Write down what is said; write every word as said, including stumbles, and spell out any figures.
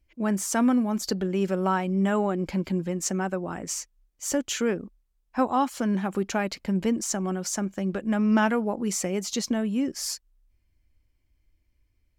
When someone wants to believe a lie, no one can convince him otherwise. So true. How often have we tried to convince someone of something, but no matter what we say, it's just no use?